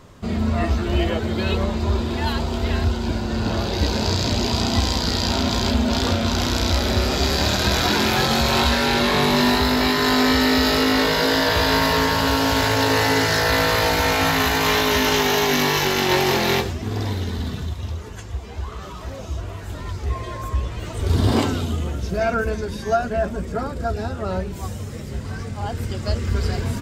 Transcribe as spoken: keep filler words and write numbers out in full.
Shattering in the sled and the trunk on that run. Oh, that's stupid.